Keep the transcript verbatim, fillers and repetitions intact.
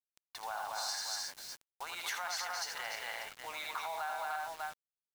dwells. Will you trust him today? Will you call out